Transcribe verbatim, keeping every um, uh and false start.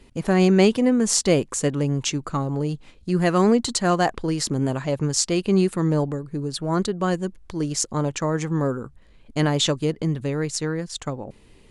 "If I am making a mistake," said Ling Chu calmly, "you have only to tell that policeman that I have mistaken you for Milburgh, who is wanted by the police on a charge of murder, and I shall get into very serious trouble."